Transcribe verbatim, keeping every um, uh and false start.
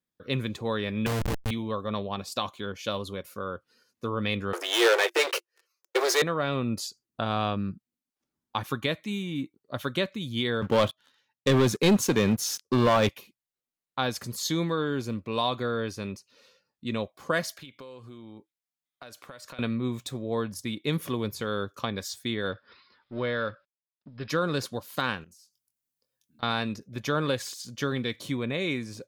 inventory and know what you are going to want to stock your shelves with for the remainder of the year. And I think it was in around, um, I forget the, I forget the year, but it was incidents like as consumers and bloggers and, you know, press people who, as press kind of moved towards the influencer kind of sphere, where the journalists were fans. And the journalists during the Q and A's